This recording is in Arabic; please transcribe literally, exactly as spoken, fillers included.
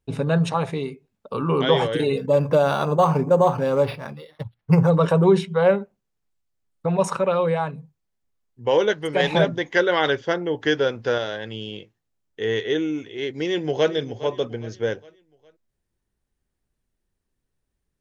الفنان مش عارف ايه، اقول له لوحه ايوه ايوه. ايه ده؟ انت انا ظهري ده ظهري يا باشا يعني. ما خدوش فاهم. كان مسخره قوي يعني. بقول لك، بس بما كان اننا حلو. بنتكلم عن الفن وكده، انت يعني ايه إيه ال- إيه- مين المغني المفضل بالنسبه لك؟